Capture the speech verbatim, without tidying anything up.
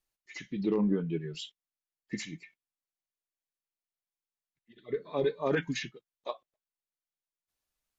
Küçük bir drone gönderiyoruz. Küçücük. Bir arı, arı, arı kuşu